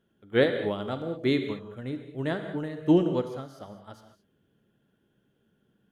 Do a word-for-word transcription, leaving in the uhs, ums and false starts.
सगळे गुआनामो बे बंदखणींत उण्यांत उणे दोन वर्सां सावन आसात.